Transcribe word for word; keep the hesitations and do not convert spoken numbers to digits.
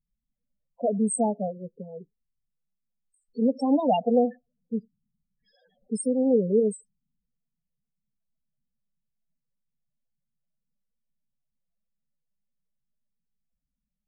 Kok bisa kayak gitu? Ini kamu nggak pernah disuruh nulis.